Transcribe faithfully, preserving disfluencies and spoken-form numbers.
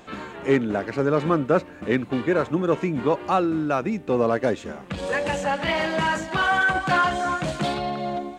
En la Casa de las Mantas, en Junqueras número cinco, al ladito de la Caixa. La Casa de las Mantas.